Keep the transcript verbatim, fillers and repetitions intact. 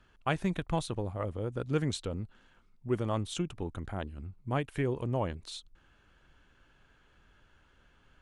I think it possible, however, that Livingstone, with an unsuitable companion, might feel annoyance.